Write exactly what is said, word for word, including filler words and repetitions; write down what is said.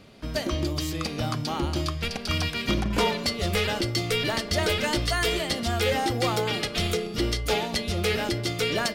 No siga más. Oye, mira, la charca está llena de agua.